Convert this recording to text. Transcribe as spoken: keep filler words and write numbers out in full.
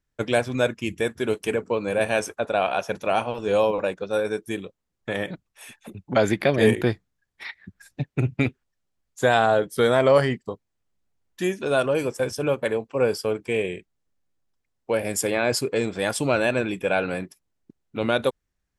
¿Qué clase un arquitecto y lo quiere poner a, hacer- a tra- a hacer trabajos de obra y cosas de ese estilo? Que, Básicamente. o sea, suena lógico. Sí, suena lógico. O sea, eso es lo que haría un profesor que, pues, enseña, de su, enseña a su manera, literalmente. No me ha tocado